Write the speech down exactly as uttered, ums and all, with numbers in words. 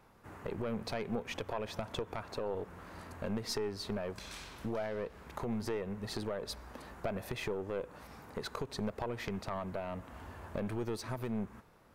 It won't take much to polish that up at all, and this is, you know, where it comes in. This is where it's beneficial, that it's cutting the polishing time down. And with us having